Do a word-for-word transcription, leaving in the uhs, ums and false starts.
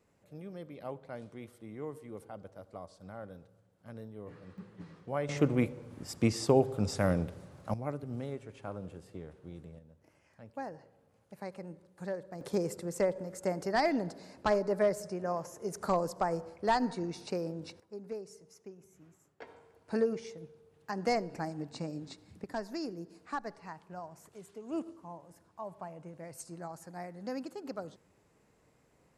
Can you maybe outline briefly your view of habitat loss in Ireland and in Europe? And why should we be so concerned? And what are the major challenges here, really, in it? Thank you. Well, if I can put out my case to a certain extent, in Ireland, biodiversity loss is caused by land use change, invasive species, pollution, and then climate change. Because really, habitat loss is the root cause of biodiversity loss in Ireland. Now, we can think about